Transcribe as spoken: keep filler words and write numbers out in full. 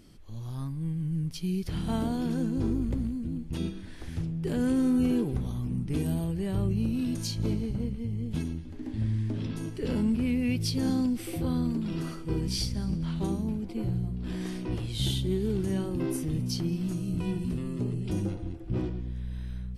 忘记他，等于忘掉了一切，等于将放和想抛掉，遗失了自己。